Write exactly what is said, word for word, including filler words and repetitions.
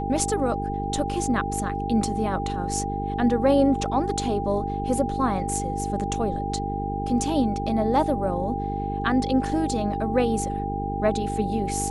Mister Rook took his knapsack into the outhouse and arranged on the table his appliances for the toilet, contained in a leather roll and including a razor, ready for use